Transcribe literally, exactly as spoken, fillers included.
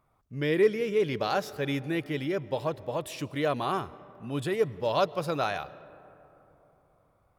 میرے لیے یہ لباس خریدنے کے لیے بہت بہت شکریہ ماں۔ مجھے یہ بہت پسند آیا۔